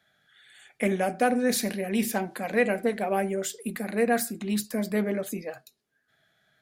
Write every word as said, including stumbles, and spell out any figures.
En la tarde se realizan carreras de caballos y carreras ciclistas de velocidad.